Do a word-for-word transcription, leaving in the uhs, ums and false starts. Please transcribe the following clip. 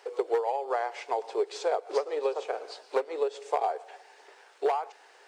that we're all rational to accept. Let me list, let me list five. Log